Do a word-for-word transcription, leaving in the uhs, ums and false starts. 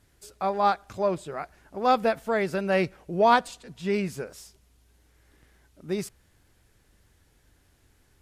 a lot closer. I, I love that phrase, and they watched Jesus. These